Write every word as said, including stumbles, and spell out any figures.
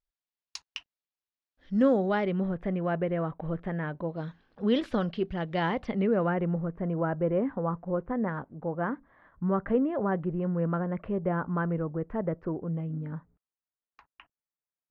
Nũũ warĩ mũhotani wa mbere wa kũhotana Ngoga? Wilson Kiplagat niwe warĩ mũhotani wa mbere wa kũhotana Ngoga mwaka-inĩ wa ngiri ĩmwe magana kenda ma mĩrongo ĩtandatũ na inya.